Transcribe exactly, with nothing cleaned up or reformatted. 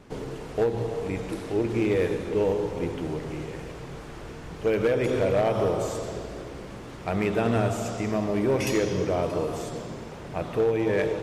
od liturgije do liturgije. To je velika radost, a mi danas imamo još jednu radost, a to je